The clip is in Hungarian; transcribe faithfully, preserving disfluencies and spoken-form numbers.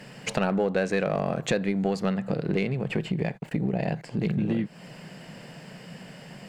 Mostanában oda ezért a Chadwick Bosemannek a Léni, vagy hogy hívják a figuráját? Léni.